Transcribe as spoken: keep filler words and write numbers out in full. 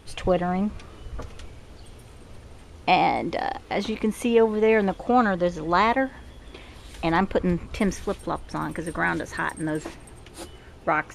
It's twittering. And uh, as you can see over there in the corner, there's a ladder. And I'm putting Tim's flip-flops on because the ground is hot and those rocks